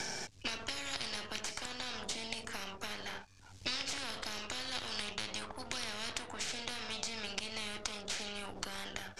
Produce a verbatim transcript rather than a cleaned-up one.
Mapera inapatikana mjini Kampala. Mji wa Kampala una idadi kubwa ya watu kushinda miji mingine yote nchini Uganda.